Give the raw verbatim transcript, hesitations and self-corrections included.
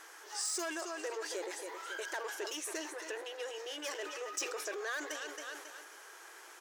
Solo de mujeres. Estamos felices, nuestros niños y niñas del Club Chico Fernández.